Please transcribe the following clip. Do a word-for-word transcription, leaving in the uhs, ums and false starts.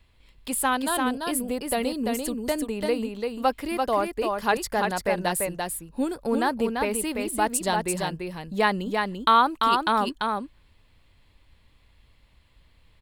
ਕਿਸਾਨਾਂ ਨੂੰ ਇਸ ਦੇ ਤਣੇ ਨੂੰ ਸੁੱਟਣ ਦੇ ਲਈ ਵੱਖਰੇ ਤੌਰ ਤੇ ਖ਼ਰਚ ਕਰਨਾ ਪੈਂਦਾ ਸੀ, ਹੁਣ ਉਨ੍ਹਾਂ ਦੇ ਪੈਸੇ ਵੀ ਬਚ ਜਾਂਦੇ ਹਨ, ਯਾਨੀ ਆਮ ਕੇ ਆਮ